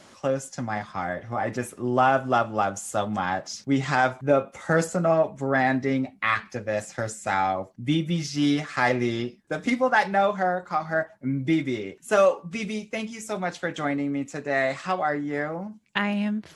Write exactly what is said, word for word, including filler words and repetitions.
close to my heart, who I just love, love, love so much. We have the personal branding activist herself, B B G Hailey. The people that know her call her B B. So B B, thank you so much for joining me today. How are you? I am